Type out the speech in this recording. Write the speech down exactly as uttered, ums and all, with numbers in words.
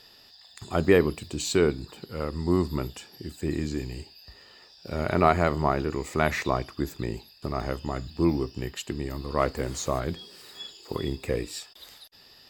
I'd be able to discern uh, movement if there is any. Uh, and I have my little flashlight with me, and I have my bullwhip next to me on the right-hand side for in case.